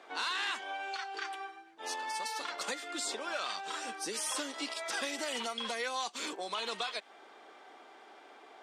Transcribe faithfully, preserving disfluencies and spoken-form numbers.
ああさっさと回復しろよ。絶賛息絶え絶えなんだよお前のバカ。